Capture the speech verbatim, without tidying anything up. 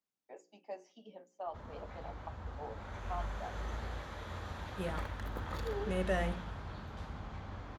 because he himself may have been uncomfortable with the concept. Yeah, maybe.